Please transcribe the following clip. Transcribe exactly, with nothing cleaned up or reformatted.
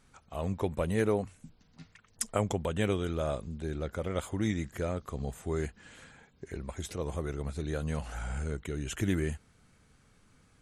a un compañero a un compañero de la de la carrera jurídica, como fue el magistrado Javier Gómez de Liaño, eh, que hoy escribe